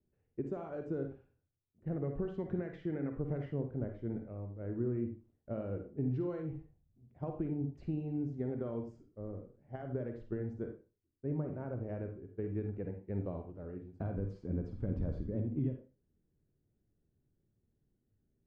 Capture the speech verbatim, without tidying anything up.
it's a, it's a kind of a personal connection and a professional connection. Um, I really uh, enjoy helping teens, young adults uh, have that experience that they might not have had if, if they didn't get in, involved with our agency. Uh, that's, and that's a fantastic, and yeah.